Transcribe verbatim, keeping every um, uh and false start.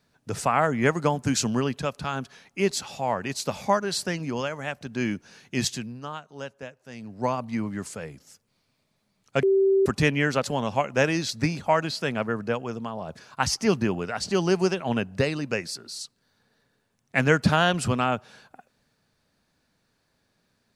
The fire, you ever gone through some really tough times? It's hard. It's the hardest thing you'll ever have to do is to not let that thing rob you of your faith. For ten years, that's one of the hard, that is the hardest thing I've ever dealt with in my life. I still deal with it. I still live with it on a daily basis. And there are times when I,